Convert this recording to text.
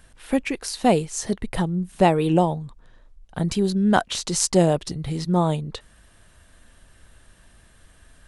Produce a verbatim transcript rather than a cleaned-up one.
Frederick's face had become very long, and he was much disturbed in his mind.